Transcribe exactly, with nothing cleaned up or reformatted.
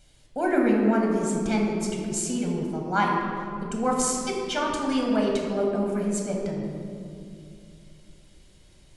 Ordering one of his attendants to precede him with a light, the dwarf spit jauntily away to gloat over his victim.